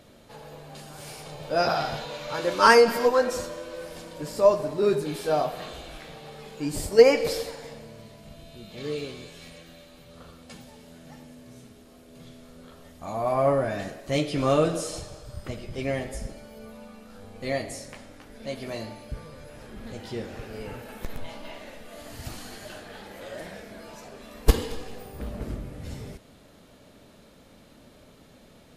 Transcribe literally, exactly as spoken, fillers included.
Uh, under my influence, the soul deludes himself. He sleeps, he dreams. Alright, thank you, Modes. Thank you, Ignorance. Ignorance. Thank you, man. Thank you. Yeah.